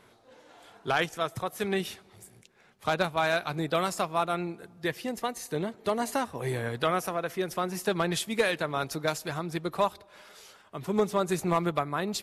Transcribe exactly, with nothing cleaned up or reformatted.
Leicht war es trotzdem nicht. Freitag war ja, ach nee, Donnerstag war dann der vierundzwanzigste, ne? Donnerstag? Oh ja, Donnerstag war der vierundzwanzigste Meine Schwiegereltern waren zu Gast, wir haben sie bekocht. Am fünfundzwanzigsten waren wir bei meinen